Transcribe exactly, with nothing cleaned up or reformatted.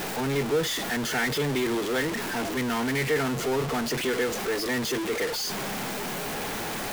Only Bush and Franklin D. Roosevelt have been nominated on four consecutive presidential tickets.